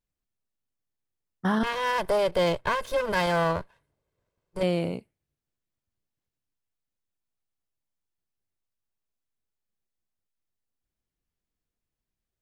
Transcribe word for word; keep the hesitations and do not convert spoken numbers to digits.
아, 네네. 아, 기억나요. 네.